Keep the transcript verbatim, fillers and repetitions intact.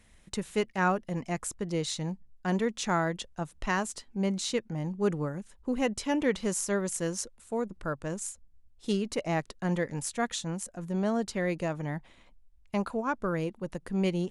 to fit out an expedition under charge of past midshipman Woodworth, who had tendered his services for the purpose, he to act under instructions of the military governor and cooperate with the committee